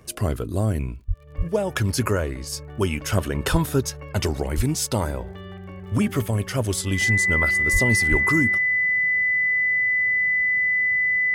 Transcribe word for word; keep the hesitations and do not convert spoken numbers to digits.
It's private line. Welcome to Grays, where you travel in comfort and arrive in style. We provide travel solutions no matter the size of your group